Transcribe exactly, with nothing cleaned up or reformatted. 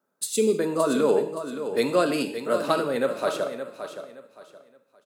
పశ్చిమ బెంగాల్లో బెంగాలీ ప్రధానమైన భాష.